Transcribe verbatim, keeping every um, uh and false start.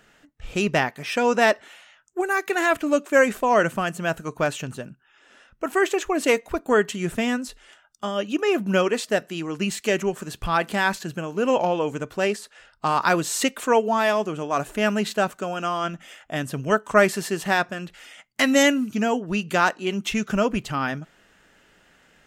Payback, a show that we're not going to have to look very far to find some ethical questions in. But first, I just want to say a quick word to you fans. Uh, you may have noticed that the release schedule for this podcast has been a little all over the place. Uh, I was sick for a while. There was a lot of family stuff going on, and some work crises happened. And then, you know, we got into Kenobi time.